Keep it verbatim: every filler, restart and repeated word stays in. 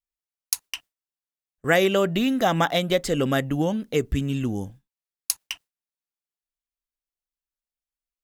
Raila Odinga ma en jatelo maduong' e piny Luo.